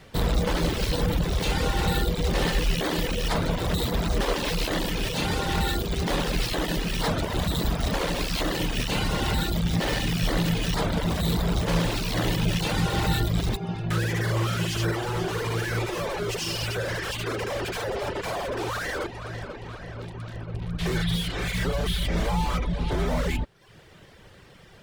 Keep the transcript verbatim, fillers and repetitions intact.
It's just not right.